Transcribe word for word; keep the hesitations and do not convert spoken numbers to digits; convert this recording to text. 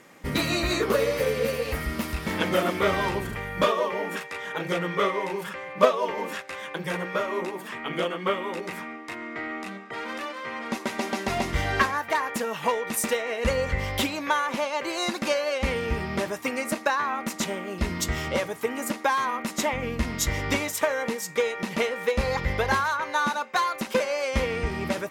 Kiwi. I'm gonna move, move. I'm gonna move, move. I'm gonna move, I'm gonna move. I've got to hold it steady, keep my head in the game. Everything is about to change, everything is about to change. This hurt is getting heavy, but I'm not about to cave.